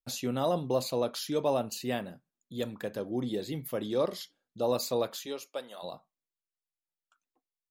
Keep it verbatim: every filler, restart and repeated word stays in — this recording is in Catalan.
nacional amb la selecció valenciana i amb categories inferiors de la selecció espanyola.